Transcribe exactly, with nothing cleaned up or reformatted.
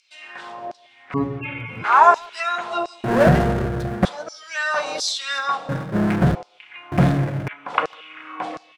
I feel the generation.